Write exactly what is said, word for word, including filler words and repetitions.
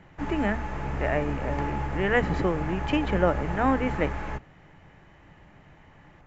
I think ah that I I realise also we change a lot and nowadays like